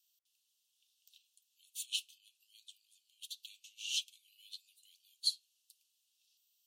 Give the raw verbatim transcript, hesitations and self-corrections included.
Hopefish Point remains one of the most dangerous shipping areas in the Great Lakes.